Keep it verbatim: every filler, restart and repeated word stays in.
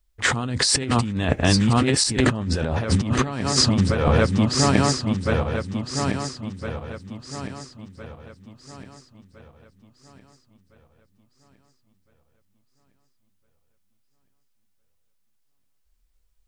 Electronic safety net and electronic safety comes at a hefty price. Comes at a hefty price. Comes at a hefty price. Comes at a hefty price. Comes at a hefty price.